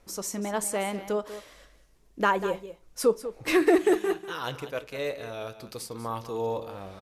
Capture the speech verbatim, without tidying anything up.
so se me la sento, dai, su. Ah, anche perché uh, tutto sommato uh,